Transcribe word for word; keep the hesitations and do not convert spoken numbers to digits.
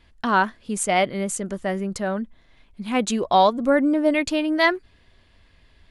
"Ah," he said in a sympathizing tone, "and had you all the burden of entertaining them?"